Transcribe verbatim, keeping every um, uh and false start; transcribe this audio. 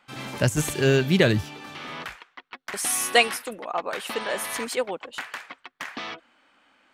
Das ist äh, widerlich. Das denkst du, aber ich finde es ziemlich erotisch.